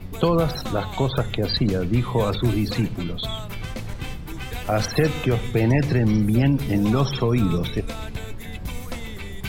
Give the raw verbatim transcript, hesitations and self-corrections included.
todas las cosas que hacía, dijo a sus discípulos: haced que os penetren bien en los oídos